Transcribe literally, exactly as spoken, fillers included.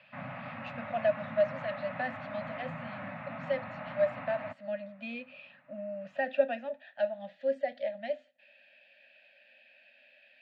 Je peux prendre l'approximation, ça me gêne pas. Ce qui m'intéresse, c'est le concept, tu vois, c'est pas forcément l'idée ou ça, tu vois, par exemple, avoir un faux sac Hermès.